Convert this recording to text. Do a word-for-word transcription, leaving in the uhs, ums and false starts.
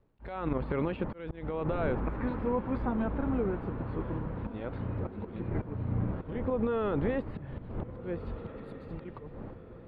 Но все равно четверо из них голодают. А скажите, вот вы сами отримливаете пятьсот рублей? Нет. А сколько прикладно? Прикладно двести. двести. Далеко.